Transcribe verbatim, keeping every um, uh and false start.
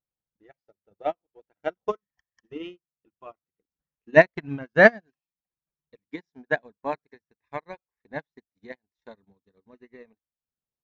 بيحصل تدهور وتخلخل للبارتكل، لكن ما زال الجسم ده او البارتكل تتحرك في نفس اتجاه انتشار الموجه. لو الموجه جايه من